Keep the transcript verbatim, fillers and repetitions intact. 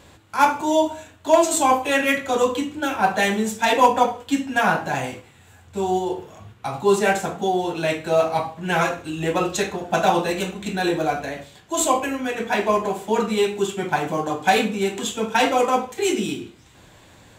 आपको कौन सा सॉफ्टवेयर रेट करो कितना आता है, मींस फाइव आउट ऑफ कितना आता है। तो ऑफकोर्स यार सबको लाइक अपना लेवल चेक पता होता है कि हमको कितना लेवल आता है। कुछ सॉफ्टवेयर में मैंने फाइव आउट ऑफ फोर दिए, कुछ में फाइव आउट ऑफ फाइव दिए, कुछ में फाइव आउट ऑफ थ्री दिए।